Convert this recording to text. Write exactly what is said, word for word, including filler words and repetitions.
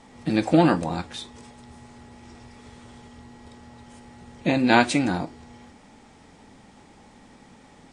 in the corner blocks and notching out